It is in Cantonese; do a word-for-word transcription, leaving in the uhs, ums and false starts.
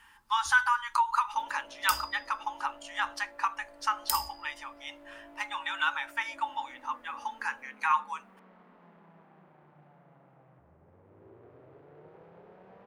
按相當於高級空勤主任及一級空勤主任職級的薪酬福利條件，聘用了兩名非公務員合約空勤員教官。